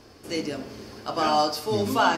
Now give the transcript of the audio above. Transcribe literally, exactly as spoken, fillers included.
Stadium, about four or five.